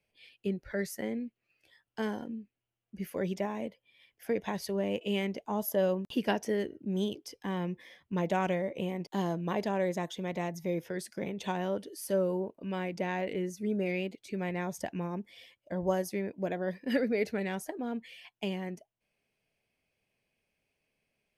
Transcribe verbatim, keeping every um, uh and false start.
in person um, before he died, before he passed away. And also he got to meet um, my daughter, and uh, my daughter is actually my dad's very first grandchild. So my dad is remarried to my now stepmom, or was re- whatever remarried to my now stepmom, and